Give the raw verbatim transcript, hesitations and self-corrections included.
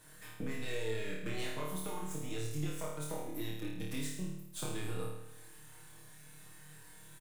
Men, øh, men jeg kan godt forstå det, fordi altså de der folk, der står øh, ved disken, som det hedder,